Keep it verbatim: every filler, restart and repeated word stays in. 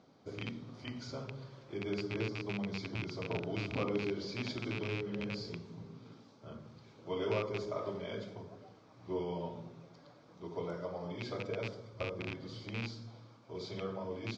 fixa e despesas do município de Santo Augusto para o exercício de dois mil e vinte e cinco. Vou ler o atestado médico do, do colega Maurício, atesta que para devidos fins o senhor Maurício